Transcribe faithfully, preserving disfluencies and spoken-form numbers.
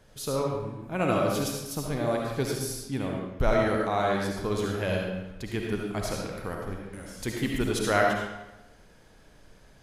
So, I don't know, it's just something I like because it's, you know, bow your eyes and close your head to get the, I said that correctly, to keep the distraction.